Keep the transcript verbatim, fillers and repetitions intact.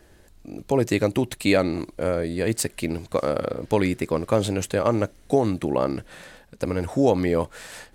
politiikan tutkijan ja itsekin poliitikon kansanedustaja Anna Kontulan tämmöinen huomio